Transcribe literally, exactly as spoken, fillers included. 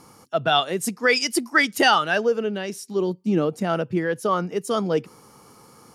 about it's a great it's a great town. I live in a nice little, you know, town up here. It's on it's on like